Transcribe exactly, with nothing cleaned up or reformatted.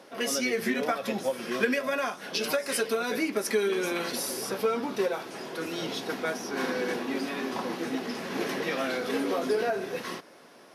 Apprécié, vu de partout. Le Nirvana, j'espère que c'est ton avis parce que ça fait un bout t'es là. Tony, je te passe euh, Lionel pour te dire. Euh,